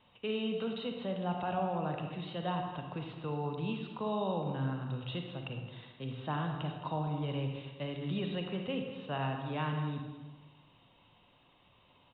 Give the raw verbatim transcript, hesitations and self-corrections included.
E dolcezza è la parola che più si adatta a questo disco, una dolcezza che eh, sa anche accogliere eh, l'irrequietezza di animi